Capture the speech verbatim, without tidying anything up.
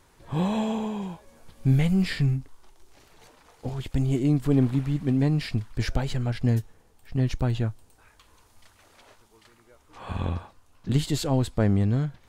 Oh, Menschen. Oh, ich bin hier irgendwo in einem Gebiet mit Menschen. Wir speichern mal schnell. Schnell Speicher. Oh, Licht ist aus bei mir, ne?